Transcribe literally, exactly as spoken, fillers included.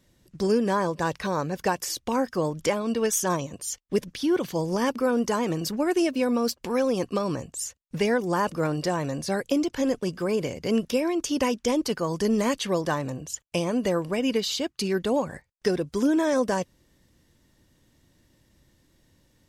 Blue Nile dot com have got sparkle down to a science with beautiful lab-grown diamonds worthy of your most brilliant moments. Their lab-grown diamonds are independently graded and guaranteed identical to natural diamonds, and they're ready to ship to your door. Go to Blue Nile dot com.